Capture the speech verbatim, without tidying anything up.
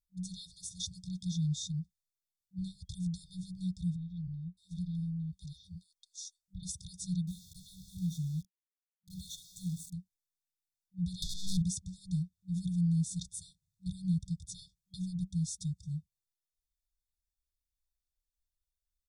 В деревне слышны крики женщин. На утро в доме видно окровавленную, обваленную каленую душу. При скрытии ребенка не обнаружили. Куда же он делся? Беременные без плода, вырванные сердца, раны от когтей и выбитые стекла.